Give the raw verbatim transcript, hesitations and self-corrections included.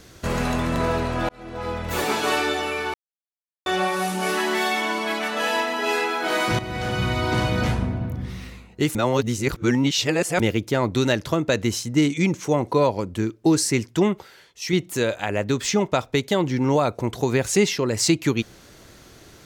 Et finalement, désir américain, Donald Trump a décidé une fois encore de hausser le ton suite à l'adoption par Pékin d'une loi controversée sur la sécurité.